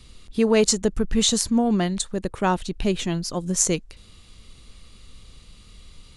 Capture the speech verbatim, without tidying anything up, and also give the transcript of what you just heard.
He waited the propitious moment with the crafty patience of the sick.